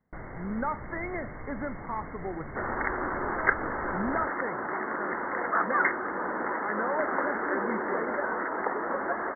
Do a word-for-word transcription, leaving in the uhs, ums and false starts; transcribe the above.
Nothing is impossible with God. Nothing. Now, I know it's we say that.